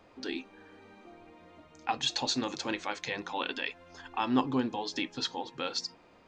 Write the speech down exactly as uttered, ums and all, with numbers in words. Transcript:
D. I'll just toss another twenty-five K and call it a day. I'm not going balls deep for Squall's Burst.